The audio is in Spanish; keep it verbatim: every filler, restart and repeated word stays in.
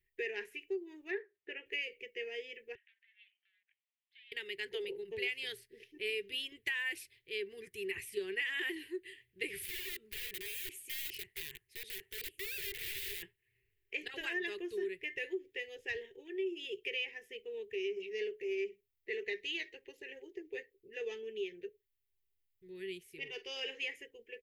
Pero así como va, creo que, que te va a ir bastante bien. No, me encantó mi cumpleaños eh, vintage, eh, multinacional, de sí, ya está, yo ya estoy. Es no todas las cosas octubre. Que te gusten, o sea, las unes y creas así como que de lo que de lo que a ti y a tu esposo les gusten, pues lo van uniendo. Buenísimo. Pero todos los días se cumple